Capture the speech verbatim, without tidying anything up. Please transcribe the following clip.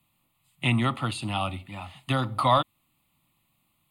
in your personality. Yeah. There are guards